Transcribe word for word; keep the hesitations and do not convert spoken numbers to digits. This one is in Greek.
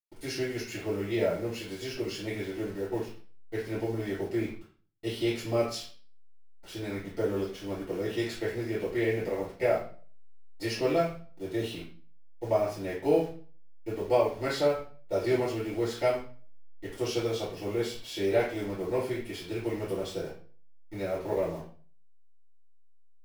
ο ίδιος ψυχολογία, νόμιζε τις δύσκολες συνέχειες γιατί ο Ολυμπιακός μέχρι την επόμενη διακοπή έχει έξι μάτς στην ένα κυπέλλο, αλλά το αντίπαλο. Έχει έξι παιχνίδια τα οποία είναι πραγματικά δύσκολα, γιατί έχει τον Παναθηναϊκό και τον ΠΑΟΚ μέσα, τα δύο μάτς με τη West Ham και εκτός έδρας αποστολές σε Ηράκλειο με τον Όφη και στην Τρίπολη με τον Αστέρα. Είναι ένα πρόγραμμα